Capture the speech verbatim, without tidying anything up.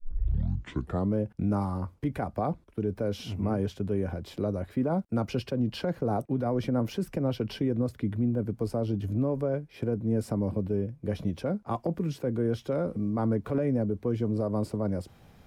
Czekamy na pick-upa, który też mhm. ma jeszcze dojechać lada chwila. Na przestrzeni trzech lat udało się nam wszystkie nasze trzy jednostki gminne wyposażyć w nowe, średnie samochody gaśnicze, a oprócz tego jeszcze mamy kolejny jakby poziom zaawansowania